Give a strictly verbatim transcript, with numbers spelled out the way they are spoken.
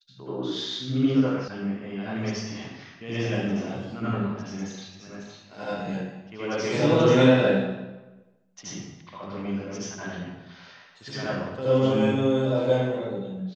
dos mil dólares al, me- eh, al mes. Iba a decir al mes, al- no, no, no, no, al semestre, semestre. Ah, ya. Que igual Que son cuatro mil al año. sí, cuatro mil dólares al año. Es Sí, una está más o fortuna. menos acá en Nicaragua también.